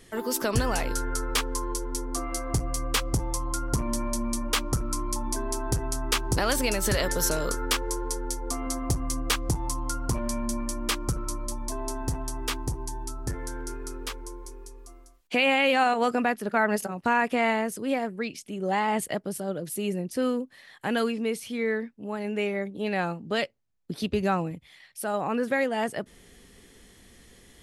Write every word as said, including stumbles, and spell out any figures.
Articles come to life. Now let's get into the episode. Hey, hey, y'all. Welcome back to the Carving Stone podcast. We have reached the last episode of season two. I know we've missed here, one and there, you know, but we keep it going. So on this very last episode,